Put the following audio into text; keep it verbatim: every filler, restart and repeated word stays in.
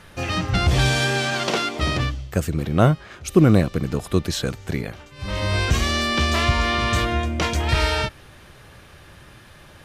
Καθημερινά στον εννιά πενήντα οκτώ της ΕΡΤ τρία.